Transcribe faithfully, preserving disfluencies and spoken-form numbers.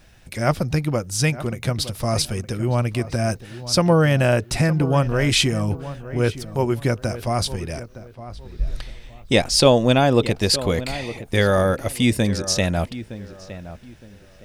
I often think about zinc when it comes to phosphate, that we want to get that somewhere in a ten to one ratio with what we've got that phosphate at. Yeah, so when I look at this quick, there are a few things that stand out.